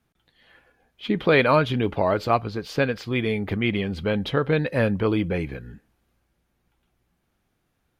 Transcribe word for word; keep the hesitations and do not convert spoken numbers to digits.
She played ingenue parts opposite Sennett's leading comedians Ben Turpin and Billy Bevan.